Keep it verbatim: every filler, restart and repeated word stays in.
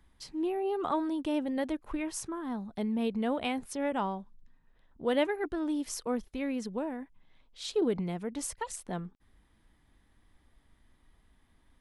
Miriam only gave another queer smile and made no answer at all. Whatever her beliefs or theories were, she would never discuss them.